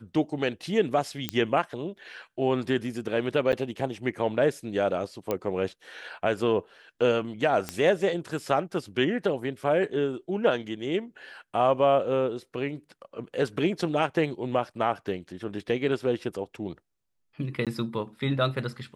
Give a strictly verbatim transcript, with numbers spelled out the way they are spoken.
dokumentieren, was wir hier machen. Und äh, diese drei Mitarbeiter, die kann ich mir kaum leisten. Ja, da hast du vollkommen recht. Also, ähm, ja, sehr, sehr interessantes Bild, auf jeden Fall. Äh, unangenehm, aber äh, es bringt, es bringt zum Nachdenken und macht nachdenklich. Und ich denke, das werde ich jetzt auch tun. Okay, super. Vielen Dank für das Gespräch.